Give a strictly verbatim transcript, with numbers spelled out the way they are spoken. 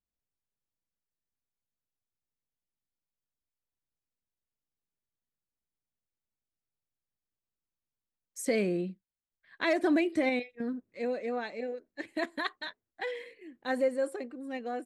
Sei. Ah, eu também tenho. Eu, eu, eu... Às vezes eu sonho com uns negócios